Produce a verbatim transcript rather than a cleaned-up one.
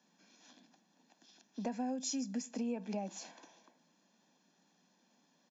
давай учись быстрее блядь